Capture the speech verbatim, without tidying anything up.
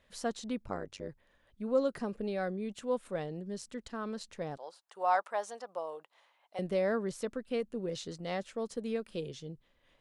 such departure, you will accompany our mutual friend, Mister Thomas Traddles, to our present abode, and there reciprocate the wishes natural to the occasion,